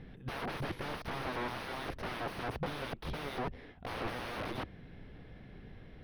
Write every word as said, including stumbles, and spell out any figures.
This is the first time in my lifetime I've been a kid. Uh,